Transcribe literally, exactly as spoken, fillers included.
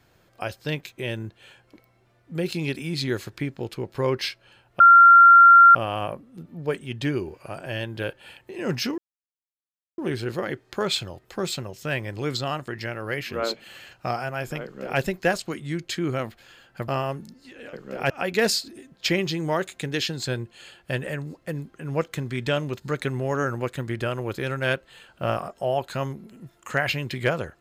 I think in making it easier for people to approach uh, what you do. Uh, and, uh, you know, jewelry is a very personal, personal thing and lives on for generations. Right. Uh, and I think right, right. I think that's what you two have. have um, right, right. I, I guess changing market conditions and, and, and, and, and what can be done with brick and mortar and what can be done with internet uh, all come crashing together.